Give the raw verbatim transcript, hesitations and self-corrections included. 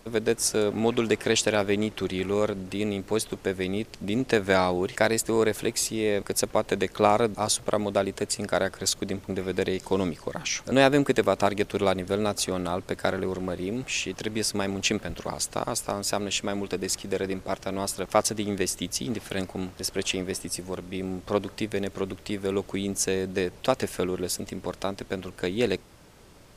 Vedeți modul de creștere a veniturilor din impozitul pe venit, din T V A-uri, care este o reflexie cât se poate de clară asupra modalității în care a crescut din punct de vedere economic orașul. Noi avem câteva targeturi la nivel național pe care le urmărim și trebuie să mai muncim pentru asta. Asta înseamnă și mai multă deschidere din partea noastră față de investiții, indiferent cum despre ce investiții vorbim, productive, neproductive, locuințe, de toate felurile sunt importante pentru că ele